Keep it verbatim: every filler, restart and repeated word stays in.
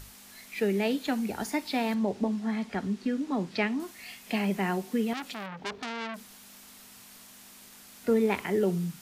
Rồi lấy trong giỏ xách ra một bông hoa cẩm chướng màu trắng, cài vào khuy áo tròn của tôi. Tôi lạ lùng